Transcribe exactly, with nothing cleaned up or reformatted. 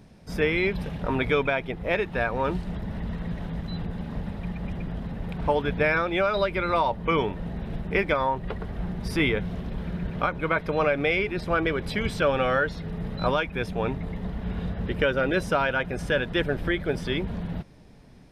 Saved. I'm going to go back and edit that one. Hold it down. You know, I don't like it at all. Boom. It's gone. See ya. Alright, go back to one I made. This one I made with two sonars. I like this one because on this side I can set a different frequency.